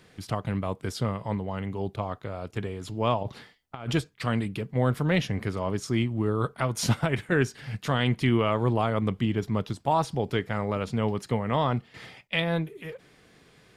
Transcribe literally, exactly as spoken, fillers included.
was talking about this uh, on the Wine and Gold Talk uh, today as well. Uh, just trying to get more information, because obviously we're outsiders trying to uh, rely on the beat as much as possible to kind of let us know what's going on. And it,